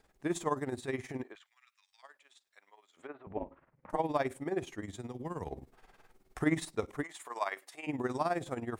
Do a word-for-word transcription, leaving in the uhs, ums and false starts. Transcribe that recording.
This organization is one of the largest and most visible pro-life ministries in the world. Priest, the Priest for Life team relies on your